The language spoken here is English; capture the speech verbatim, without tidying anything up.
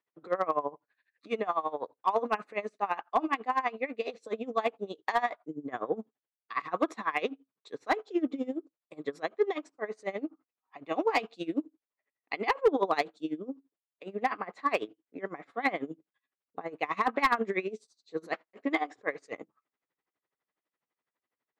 girl, you know, all of my friends thought, oh my God, you're gay, so you like me. Uh, no, I have a type, just like you do, and just like the next person. I don't like you. I never will like you, and you're not my type. You're my friend. Like, I have boundaries, just like the next person.